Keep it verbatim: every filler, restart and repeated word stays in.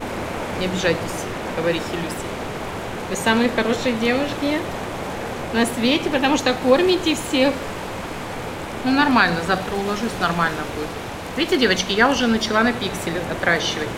Не обижайтесь, говорите Люси. Вы самые хорошие девушки на свете, потому что кормите всех. Ну, нормально, завтра уложусь, нормально будет. Видите, девочки, я уже начала на пикселе отращивать.